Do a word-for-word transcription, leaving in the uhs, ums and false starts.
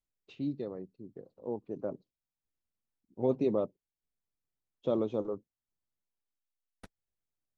ठीक है भाई, ठीक है, ओके डन। होती है बात। चलो चलो।